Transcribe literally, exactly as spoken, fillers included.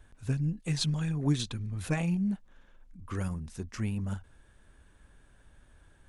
"Then is my wisdom vain?" groaned the dreamer.